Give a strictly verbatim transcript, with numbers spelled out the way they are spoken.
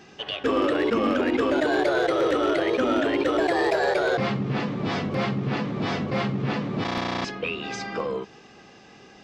Space Ghost.